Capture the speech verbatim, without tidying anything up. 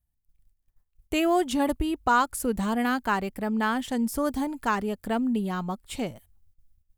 તેઓ ઝડપી પાક સુધારણા કાર્યક્રમના સંશોધન કાર્યક્રમ નિયામક છે.